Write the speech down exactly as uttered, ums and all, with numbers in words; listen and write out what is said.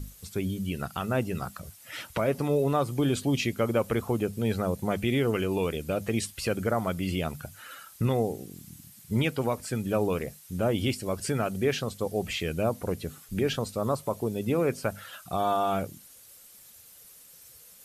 едино, она одинаковая. Поэтому у нас были случаи, когда приходят, ну не знаю, вот мы оперировали лори, да, триста пятьдесят грамм обезьянка. Ну, нету вакцин для лори, да, есть вакцина от бешенства общая, да, против бешенства, она спокойно делается. А